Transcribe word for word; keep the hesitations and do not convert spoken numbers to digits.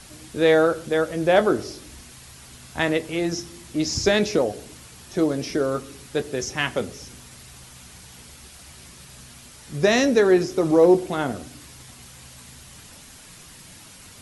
their, their endeavors. And it is essential to ensure that this happens. Then there is the road planner.